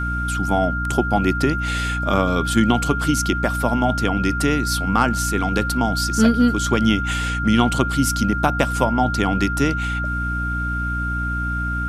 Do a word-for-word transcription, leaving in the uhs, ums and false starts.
souvent trop endetté. Euh, c'est une entreprise qui est performante et endettée, son mal, c'est l'endettement, c'est ça mm-hmm. qu'il faut soigner. Mais une entreprise qui n'est pas performante et endettée,